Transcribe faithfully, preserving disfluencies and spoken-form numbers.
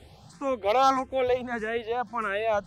તો ઘણા લોકો લઈને જાય છે, પણ અહીંયા